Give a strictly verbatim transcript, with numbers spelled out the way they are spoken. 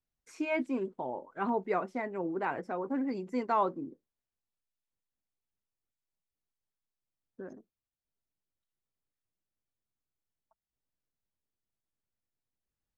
切镜头，然后表现这种武打的效果，它就是一镜到底。对，